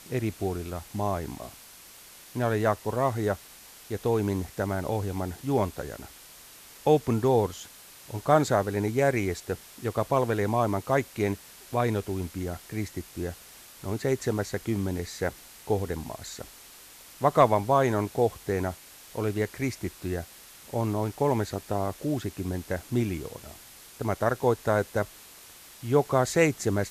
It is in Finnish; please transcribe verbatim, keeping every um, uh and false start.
eri puolilla maailmaa. Minä olen Jaakko Rahja ja toimin tämän ohjelman juontajana. Open Doors on kansainvälinen järjestö, joka palvelee maailman kaikkien vainotuimpia kristittyjä noin seitsemässäkymmenessä kohdemaassa. Vakavan vainon kohteena olevia kristittyjä on noin kolmesataakuusikymmentä miljoonaa. Tämä tarkoittaa, että joka seitsemäs